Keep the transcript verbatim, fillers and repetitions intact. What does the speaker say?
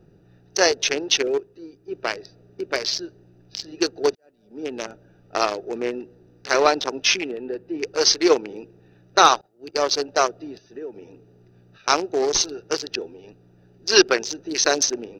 在全球第一百一百四十一个国家里面呢，啊，我们台湾从去年的第二十六名大幅跃升到第十六名，韩国是二十九名，日本是第三十名，